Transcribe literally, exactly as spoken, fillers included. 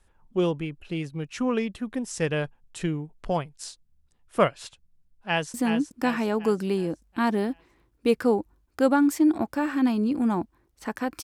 will be pleased maturely to consider two points. First, as जों गाहायाव गोग्लैयो आरो बेखौ गोबांसिन अखा हानायनि उनाव साखाथि